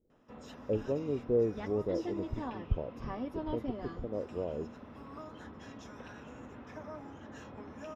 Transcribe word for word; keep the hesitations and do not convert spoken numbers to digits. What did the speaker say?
As long as there's water in a cooking pot, the temperature cannot rise.